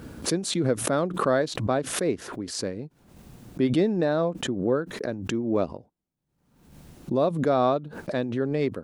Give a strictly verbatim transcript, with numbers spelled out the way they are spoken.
Since you have found Christ by faith, we say, begin now to work and do well. Love God and your neighbor.